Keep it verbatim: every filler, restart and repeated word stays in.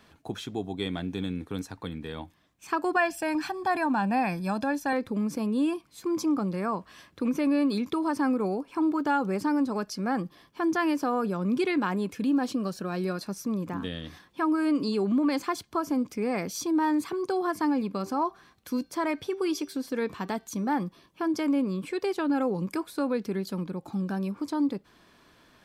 곱씹어보게 만드는 그런 사건인데요. 사고 발생 한 달여 만에 여덟 살 동생이 숨진 건데요. 동생은 일 도 화상으로 형보다 외상은 적었지만 현장에서 연기를 많이 들이마신 것으로 알려졌습니다. 네. 형은 이 온몸의 사십 퍼센트의 심한 삼 도 화상을 입어서 두 차례 피부 이식 수술을 받았지만 현재는 휴대전화로 원격 수업을 들을 정도로 건강이 호전됐다.